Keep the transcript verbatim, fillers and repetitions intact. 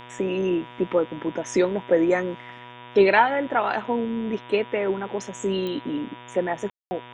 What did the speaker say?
sí, tipo de computación, nos pedían que grade el trabajo un disquete, una cosa así, y se me hace como